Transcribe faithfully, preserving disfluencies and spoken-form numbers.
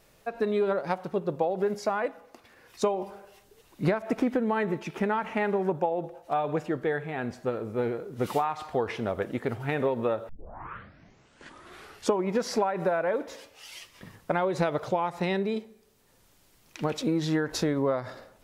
Then you have to put the bulb inside. So you have to keep in mind that you cannot handle the bulb uh, with your bare hands, the, the, the glass portion of it. You can handle the... So you just slide that out. And I always have a cloth handy. Much easier to uh,